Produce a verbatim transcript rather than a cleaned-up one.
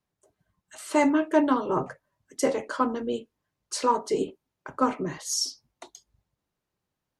Y thema ganolog ydy'r economi, tlodi a gormes.